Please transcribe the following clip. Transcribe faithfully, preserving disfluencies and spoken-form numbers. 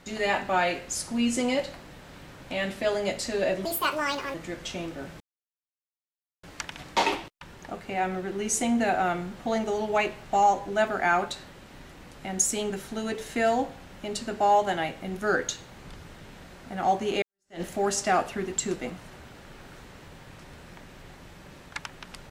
Do that by squeezing it and filling it to at least that line on the drip chamber. Okay, I'm releasing the, um, pulling the little white ball lever out and seeing the fluid fill into the ball, then I invert. And all the air is then forced out through the tubing.